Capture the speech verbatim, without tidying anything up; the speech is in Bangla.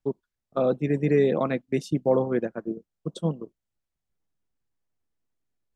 আহ, ধীরে ধীরে অনেক বেশি বড় হয়ে দেখা দিবে। বুঝছো বন্ধু?